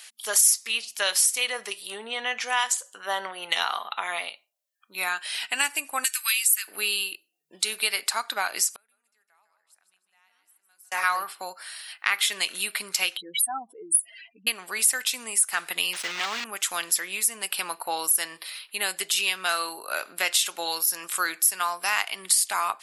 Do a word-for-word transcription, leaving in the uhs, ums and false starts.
the speech, the State of the Union address, then we know. All right. Yeah. And I think one of the ways that we do get it talked about is voting with your dollars. I mean, that is the most exactly. powerful action that you can take yourself is, again, researching these companies and knowing which ones are using the chemicals and, you know, the G M O uh, vegetables and fruits and all that, and stop